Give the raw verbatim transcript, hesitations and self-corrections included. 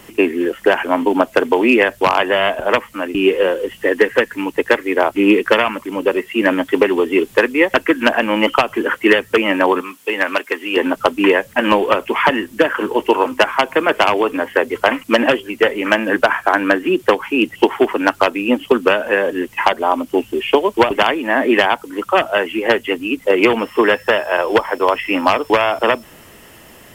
لإصلاح المنظومة التربوية وعلى رفضنا للاستهدافات المتكررة لكرامة المدرسين من قبل وزير التربية. أكدنا أن نقاط الاختلاف بيننا وبين المركزية النقابية أنه تحل داخل الأطر متاعها كما تعودنا سابقا، من أجل دائما البحث عن مزيد توحيد صفوف النقابيين صلب الاتحاد العام التونسي للشغل. ودعينا إلى عقد لقاء جهاد جديد يوم الثلاثاء واحد وعشرين مارس وتربى